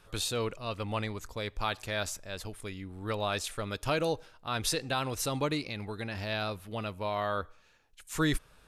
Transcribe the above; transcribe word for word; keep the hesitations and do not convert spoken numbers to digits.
episode of the Money with Clay podcast. As hopefully you realized from the title, I'm sitting down with somebody and we're going to have one of our free